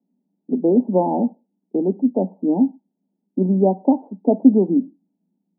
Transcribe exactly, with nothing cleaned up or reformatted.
Le baseball et l'équitation, il y a quatre catégories.